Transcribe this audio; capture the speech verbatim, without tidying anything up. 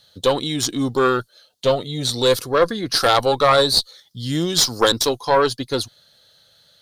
Don't use Uber. Don't use Lyft. Wherever you travel, guys, use rental cars, because